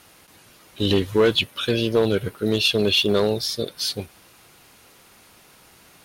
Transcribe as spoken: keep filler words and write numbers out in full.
Les voix du président de la commission des finances sont